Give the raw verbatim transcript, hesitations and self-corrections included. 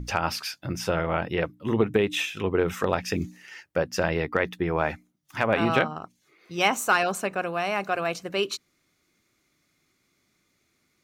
tasks. And so, uh, yeah, a little bit of beach, a little bit of relaxing, but uh, yeah, great to be away. How about oh, you, Jo? Yes, I also got away. I got away to the beach.